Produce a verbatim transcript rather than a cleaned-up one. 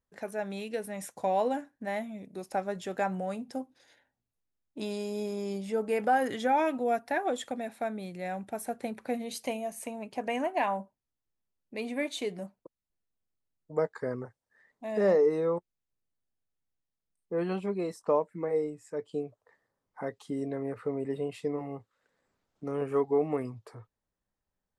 Com as amigas na escola, né, gostava de jogar muito. E joguei, ba- jogo até hoje com a minha família. É um passatempo que a gente tem, assim, que é bem legal, bem divertido. Bacana. É, É, eu, eu já joguei stop, mas aqui, aqui na minha família a gente não, não jogou muito.